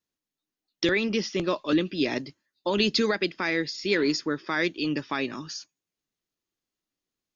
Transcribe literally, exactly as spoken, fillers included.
During this single Olympiad, only two rapid-fire series were fired in the finals.